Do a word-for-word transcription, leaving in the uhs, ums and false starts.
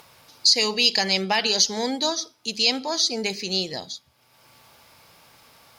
Se ubican en varios mundos y tiempos indefinidos.